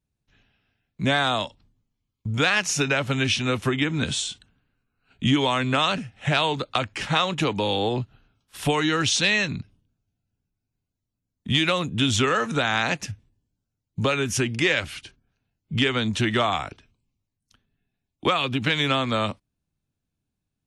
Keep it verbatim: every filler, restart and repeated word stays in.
Now, that's the definition of forgiveness. You are not held accountable for your sin. You don't deserve that, but it's a gift given to God. Well, depending on the